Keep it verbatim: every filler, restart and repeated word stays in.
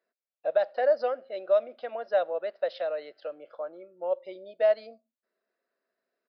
و بدتر از آن، هنگامی که ما ضوابط و شرایط را می‌خوانیم، ما پی می‌بریم